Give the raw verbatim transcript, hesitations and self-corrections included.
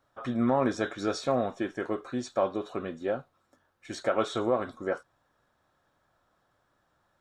Rapidement, les accusations ont été reprises par d'autres médias, jusqu'à recevoir une couverture.